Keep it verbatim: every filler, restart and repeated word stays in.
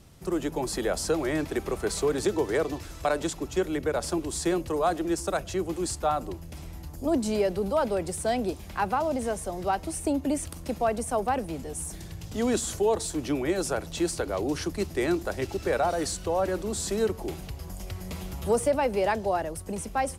Centro de conciliação entre professores e governo para discutir liberação do Centro Administrativo do Estado. No dia do doador de sangue, a valorização do ato simples que pode salvar vidas. E o esforço de um ex-artista gaúcho que tenta recuperar a história do circo. Você vai ver agora os principais